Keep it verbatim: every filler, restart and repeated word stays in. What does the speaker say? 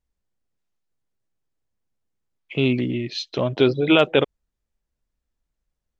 Listo. Entonces la tercera.